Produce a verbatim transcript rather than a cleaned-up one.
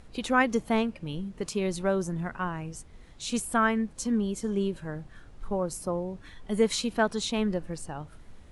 She tried to thank me, the tears rose in her eyes. She signed to me to leave her, poor soul, as if she felt ashamed of herself.